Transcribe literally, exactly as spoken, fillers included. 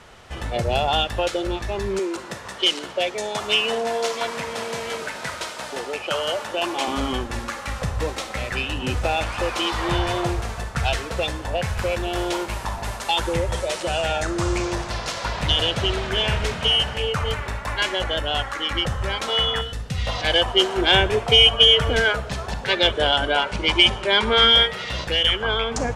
పరాపదనకం చింతయామియోనం పురుషోత్తమాం పుండరీకాక్షదివ్య హరిసంభక్షణ అదోషజాం నరసింహారుచే నగదరాత్రి విక్రమ నరసింహారుచే నగదరాత్రి విక్రమ శరణాగత